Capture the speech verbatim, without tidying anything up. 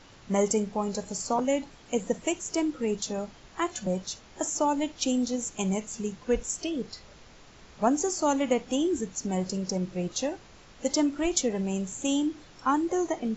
Melting point of a solid is the fixed temperature at which a solid changes in its liquid state. Once a solid attains its melting temperature, the temperature remains same until the